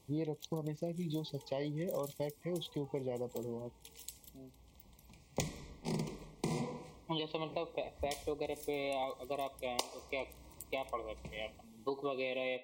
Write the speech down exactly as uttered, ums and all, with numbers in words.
ये रखो हमेशा कि जो सच्चाई है और फैक्ट है उसके ऊपर ज्यादा पढ़ो आप। जैसे मतलब फैक्ट वगैरह पे अगर आप क्या तो क्या क्या पढ़ सकते हैं आप, बुक वगैरह?